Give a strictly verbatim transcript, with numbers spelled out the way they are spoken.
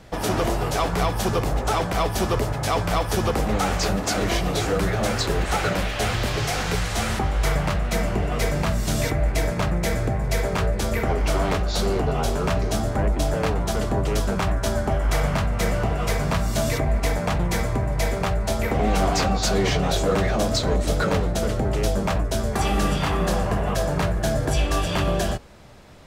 For the out out for the out out for the out out for the. My temptation is very hard to overcome. I'm trying to say that I love you. I can tell you critical data. My temptation is very hard to overcome.